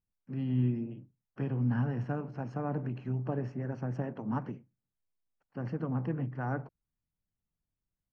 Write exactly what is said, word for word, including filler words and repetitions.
Y, pero nada, esa salsa barbecue parecía era salsa de tomate. Salsa de tomate mezclada